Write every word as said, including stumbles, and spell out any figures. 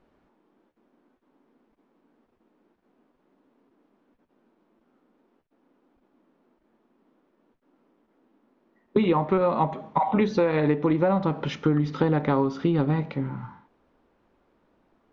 Oui, on peut, on peut- en plus, euh, elle est polyvalente, on peut- je peux illustrer la carrosserie avec. euh.